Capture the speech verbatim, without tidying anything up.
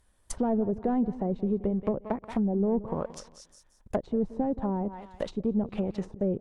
Slover was going to say she had been brought back from the law courts, but she was so tired that she did not care to speak.